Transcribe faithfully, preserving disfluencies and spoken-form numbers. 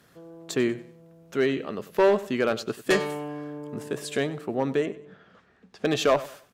two, three on the fourth, you go down to the fifth on the fifth string for one beat. To finish off,